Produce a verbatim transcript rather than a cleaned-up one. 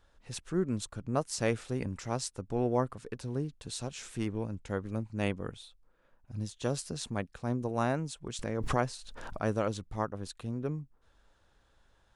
his prudence could not safely entrust the bulwark of Italy to such feeble and turbulent neighbors, and his justice might claim the lands which they oppressed either as a part of his kingdom